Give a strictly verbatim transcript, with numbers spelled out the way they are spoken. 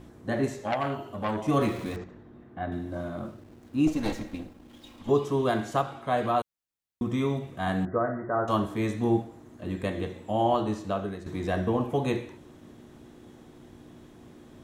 That is all about your request and uh, easy recipe. Go through and subscribe us on YouTube and join with us on Facebook, and you can get all these lovely recipes. And don't forget